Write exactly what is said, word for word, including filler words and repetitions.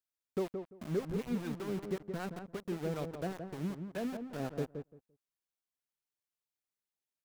So, so nobody was going to get past quickly right off the bat. So he sent traffic